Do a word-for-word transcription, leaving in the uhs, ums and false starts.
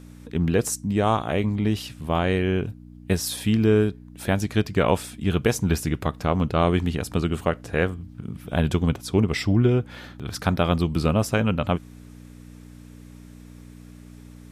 im letzten Jahr eigentlich, weil es viele Fernsehkritiker auf ihre Bestenliste gepackt haben und da habe ich mich erstmal so gefragt, hä, eine Dokumentation über Schule, was kann daran so besonders sein? Und dann habe ich